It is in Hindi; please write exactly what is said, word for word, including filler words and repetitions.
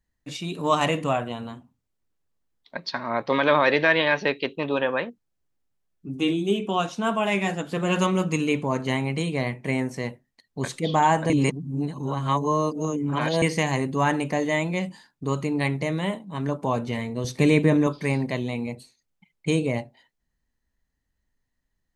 ऋषि वो हरिद्वार जाना है। अच्छा हाँ, तो मतलब हरिद्वार यहाँ से कितनी दूर है भाई? दिल्ली पहुंचना पड़ेगा। सबसे पहले तो हम लोग दिल्ली पहुंच जाएंगे, ठीक है, ट्रेन से। उसके बाद अच्छा। ले- वहाँ वो वो हाँ वहाँ से हरिद्वार निकल जाएंगे। दो तीन घंटे में हम लोग पहुंच जाएंगे, उसके लिए भी हम लोग ट्रेन कर लेंगे, ठीक है।